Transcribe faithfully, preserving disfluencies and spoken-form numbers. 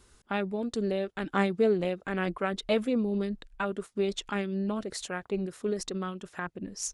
I want to live and I will live, and I grudge every moment out of which I am not extracting the fullest amount of happiness.